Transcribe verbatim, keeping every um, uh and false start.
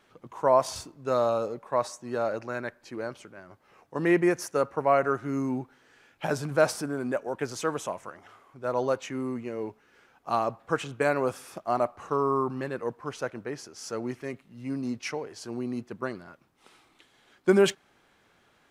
across the, across the uh, Atlantic to Amsterdam. Or maybe it's the provider who has invested in a network as a service offering that'll let you, you know, uh, purchase bandwidth on a per minute or per second basis. So we think you need choice, and we need to bring that. Then there's